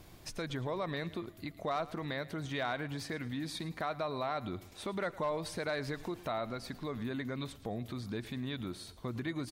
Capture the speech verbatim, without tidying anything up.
pista de rolamento e quatro metros de área de serviço em cada lado, sobre a qual será executada a ciclovia ligando os pontos definidos. Rodrigo